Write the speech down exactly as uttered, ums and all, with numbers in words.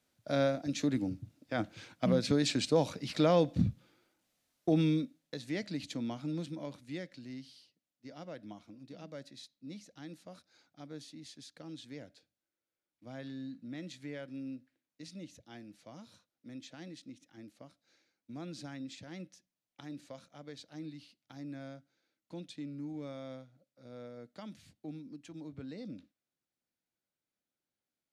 Äh, Entschuldigung, ja, aber mhm. so ist es doch. Ich glaube, um es wirklich zu machen, muss man auch wirklich die Arbeit machen. Und die Arbeit ist nicht einfach, aber sie ist es ganz wert. Weil Mensch werden ist nicht einfach, Menschsein ist nicht einfach, Mannsein scheint einfach, aber es ist eigentlich ein kontinuer äh, Kampf um zum Überleben.